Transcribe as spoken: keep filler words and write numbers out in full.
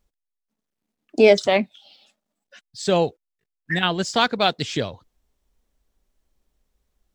Yes, sir. So now let's talk about the show.